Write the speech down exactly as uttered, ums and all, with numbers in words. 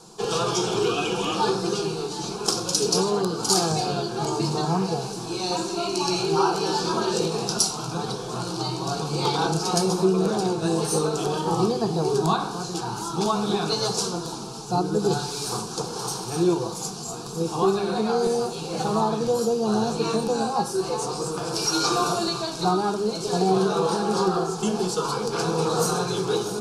सात बजे नहीं होगा साढ़े आठ बजे उधर जाना है कितने तो जाना साढ़े आठ बजे साढ़े आठ बजे